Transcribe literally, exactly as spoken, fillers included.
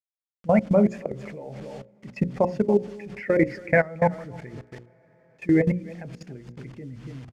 Like most folklore, it's impossible to trace Karenography to any absolute beginning.